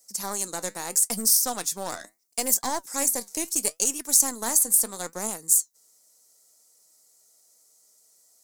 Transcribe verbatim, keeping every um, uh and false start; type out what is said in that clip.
Italian leather bags, and so much more. And is all priced at fifty to eighty percent less than similar brands.